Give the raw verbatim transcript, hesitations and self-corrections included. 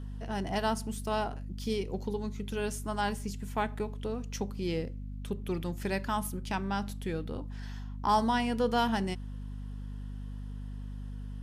Hani Erasmus'taki okulumun kültür arasında neredeyse hiçbir fark yoktu. Çok iyi tutturdum. Frekans mükemmel tutuyordu. Almanya'da da hani